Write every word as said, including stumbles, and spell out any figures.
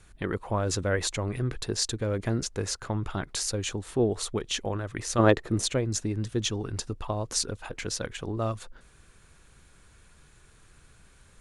It requires a very strong impetus to go against this compact social force which, on every side, constrains the individual into the paths of heterosexual love.